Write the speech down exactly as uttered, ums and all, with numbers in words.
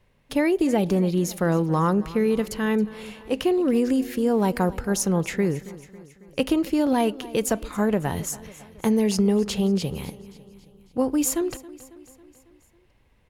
Carry these identities for a long period of time, it can really feel like our personal truth. It can feel like it's a part of us, and there's no changing it. What we sometimes